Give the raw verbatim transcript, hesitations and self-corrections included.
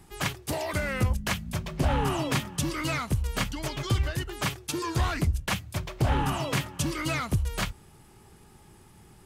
Fall down. To the left. You're doing good, baby. To the right. To the left.